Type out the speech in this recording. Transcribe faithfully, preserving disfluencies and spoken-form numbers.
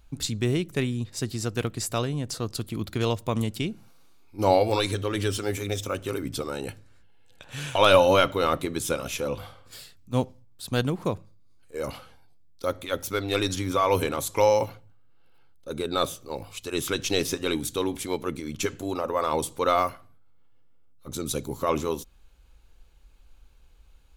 Příběhy, které se ti za ty roky staly, něco, co ti utkvělo v paměti? No, ono jich je tolik, že se mi všechny ztratili víceméně. Ale jo, jako nějaký by se našel. No, jsme jednoucho. Jo, tak jak jsme měli dřív zálohy na sklo, tak jedna, no, čtyři slečny seděli u stolu přímo proti výčepu, narvaná hospoda. Tak jsem se kochal, že